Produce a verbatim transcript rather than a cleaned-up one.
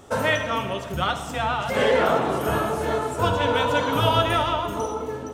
Te damos gracias, te damos gracias por tu inmensa gloria.